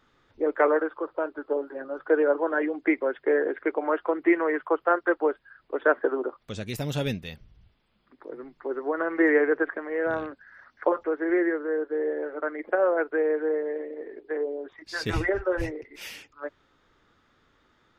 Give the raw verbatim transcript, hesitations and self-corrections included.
y el calor es constante todo el día. No es que digas, bueno, hay un pico, es que es que como es continuo y es constante, pues pues se hace duro. Pues aquí estamos a veinte. Pues, pues buena envidia. Hay veces que me llegan fotos y vídeos de, de granizadas, de, de, de sitios sí. lloviendo y... Me...